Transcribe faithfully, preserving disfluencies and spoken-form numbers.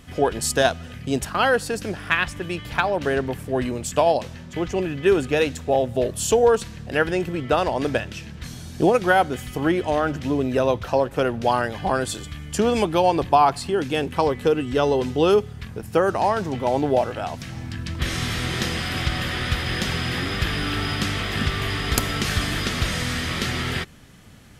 important step. The entire system has to be calibrated before you install it. So what you'll need to do is get a twelve volt source, and everything can be done on the bench. You want to grab the three orange, blue, and yellow color-coded wiring harnesses. Two of them will go on the box here, again color-coded yellow and blue. The third orange will go on the water valve.